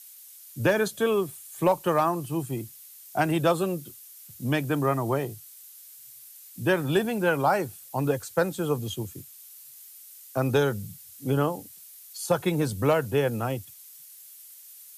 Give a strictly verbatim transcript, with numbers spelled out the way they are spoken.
They're still flocked around Sufi, and he doesn't make them run away. They're living their life on the expenses of the Sufi. And they're, you know, sucking his blood day and night.